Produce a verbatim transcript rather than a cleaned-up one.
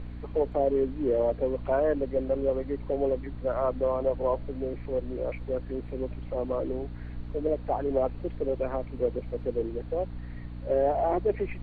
خۆپارێزیە واتە وقایە لەگەڵ دەرگەڵەکەی کۆمەڵە ئادەوانە ڕاستکردنەوەی فۆرمی ئاشتیاتی سەبەت و سامان و کۆمەڵە تعلیمات کرد کە بەداهاتوو بەدەستەکە دەریدەکات هەدەفێکی